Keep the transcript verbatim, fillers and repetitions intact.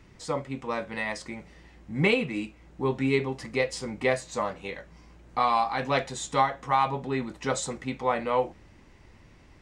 some people have been asking, maybe we'll be able to get some guests on here. Uh, I'd like to start probably with just some people I know.